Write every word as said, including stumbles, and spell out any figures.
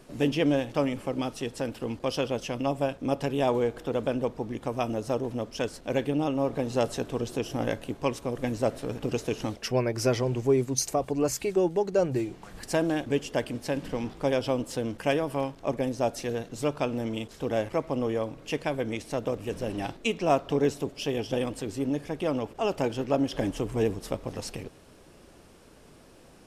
Będziemy tą informację Centrum poszerzać o nowe materiały, które będą publikowane zarówno przez Regionalną Organizację Turystyczną, jak i Polską Organizację Turystyczną. Członek zarządu województwa podlaskiego Bogdan Dyjuk. Chcemy być takim centrum kojarzącym krajowo organizacje z lokalnymi, które proponują ciekawe miejsca do odwiedzenia i dla turystów przyjeżdżających z innych regionów, ale także dla mieszkańców województwa podlaskiego.